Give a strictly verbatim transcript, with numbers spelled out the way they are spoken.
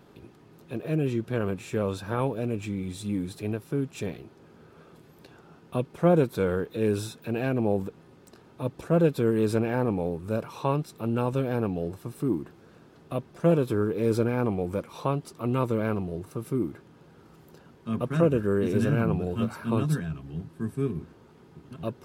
An energy pyramid shows how energy is used in a food chain. A predator is an animal. A predator is an animal that hunts another animal for food. A predator is an animal that hunts another animal for food. A predator, a predator is, is an animal that hunts another animal for food. A